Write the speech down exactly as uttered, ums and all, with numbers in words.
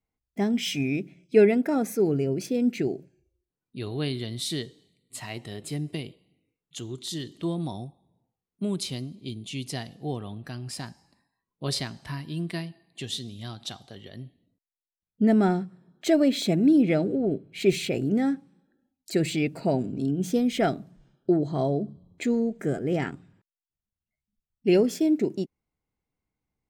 当时有人告诉刘先主，有位人士才德兼备，足智多谋，目前隐居在卧龙岗上，我想他应该就是你要找的人。那么这位神秘人物是谁呢？就是孔明先生，武侯诸葛亮。刘先主一